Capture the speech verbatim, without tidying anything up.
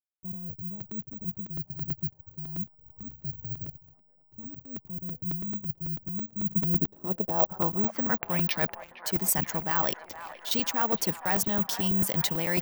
that are what reproductive rights advocates call access deserts. Chronicle reporter Lauren Hepler joins me today to talk about her recent reporting trip to the Central Valley. She traveled to Fresno, Kings, and Tulare